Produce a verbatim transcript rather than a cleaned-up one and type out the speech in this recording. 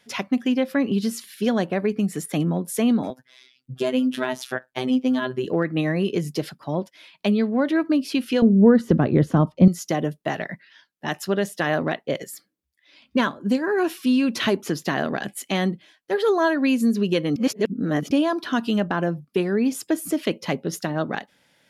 technically different. You just feel like everything's the same old, same old. Getting dressed for anything out of the ordinary is difficult, and your wardrobe makes you feel worse about yourself instead of better. That's what a style rut is. Now, there are a few types of style ruts, and there's a lot of reasons we get into this. Today, I'm talking about a very specific type of style rut.